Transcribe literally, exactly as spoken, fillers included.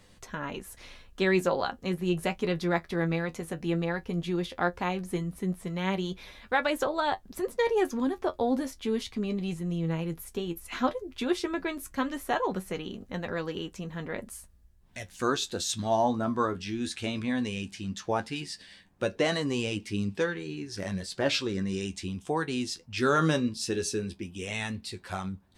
ties. Gary Zola is the Executive Director Emeritus of the American Jewish Archives in Cincinnati. Rabbi Zola, Cincinnati has one of the oldest Jewish communities in the United States. How did Jewish immigrants come to settle the city in the early eighteen hundreds? At first, a small number of Jews came here in the eighteen twenties. But then in the eighteen thirties, and especially in the eighteen forties, German citizens began to come